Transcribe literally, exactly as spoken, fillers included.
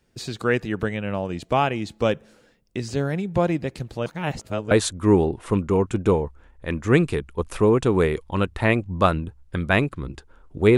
This is great that you're bringing in all these bodies, but is there anybody that can play ice gruel from door to door and drink it or throw it away on a tank bund embankment?